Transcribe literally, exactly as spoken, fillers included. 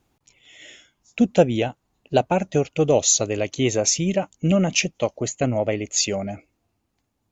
Tuttavia, la parte ortodossa della Chiesa sira non accettò questa nuova elezione.